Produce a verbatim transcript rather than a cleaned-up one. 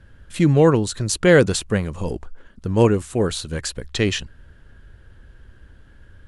Few mortals can spare the spring of hope, the motive force of expectation.